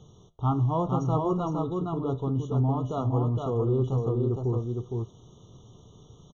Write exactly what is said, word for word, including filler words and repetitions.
تنها تصور نمایید که کودکان شما در حال مشاهده تصاویر